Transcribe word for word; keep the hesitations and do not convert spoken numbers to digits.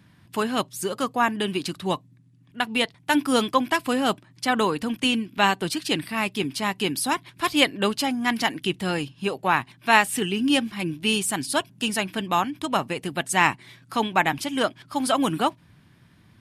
phối hợp giữa cơ quan đơn vị trực thuộc. Đặc biệt, tăng cường công tác phối hợp, trao đổi thông tin và tổ chức triển khai kiểm tra kiểm soát, phát hiện đấu tranh ngăn chặn kịp thời, hiệu quả và xử lý nghiêm hành vi sản xuất, kinh doanh phân bón, thuốc bảo vệ thực vật giả, không bảo đảm chất lượng, không rõ nguồn gốc.